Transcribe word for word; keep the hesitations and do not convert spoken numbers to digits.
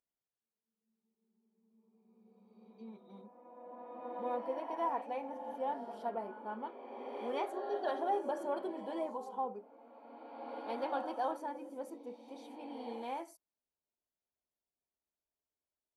إمم، إمم. ما هو كده، كده هتلاقي ناس كتيرة مش شبهِك فاهمة، وناس ممكن تبقى شبهِك بس برضه مش دول هيبقوا صحابِك، يعني زي ما قُلت لِك أول سنة دي أنتِ بس بتكتشفي الناس